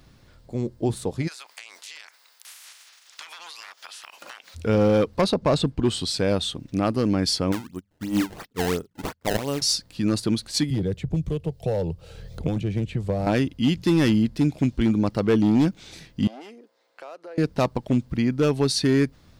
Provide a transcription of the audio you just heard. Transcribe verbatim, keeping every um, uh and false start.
com o sorriso em dia. Então vamos lá, pessoal. Uh, passo a passo para o sucesso, nada mais são do que escalas uh, que nós temos que seguir. É tipo um protocolo, onde a gente vai item a item, cumprindo uma tabelinha, e cada etapa cumprida você